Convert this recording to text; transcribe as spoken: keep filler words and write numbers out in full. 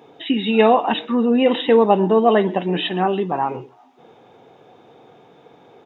decisió es produí el seu abandó de la Internacional Liberal.